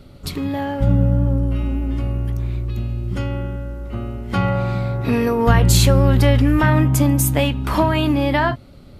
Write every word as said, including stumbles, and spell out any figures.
to love, and the white-shouldered mountains, they pointed up